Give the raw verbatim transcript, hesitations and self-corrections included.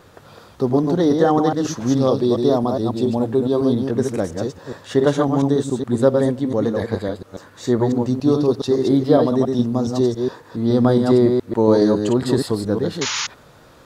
তো বন্ধুরা এটা আমাদের কি সুবিধা হবে, এতে আমাদের যে মনিটরিয়াম ইন্টারেস্ট লাগছে সেটা সম্বন্ধে রিজার্ভ ব্যাংক কি বলে দেখা যায়। এবং দ্বিতীয়ত হচ্ছে এই যে আমাদের তিন মাস যে ইএমআই যে চলছে স্থগিতাদেশ,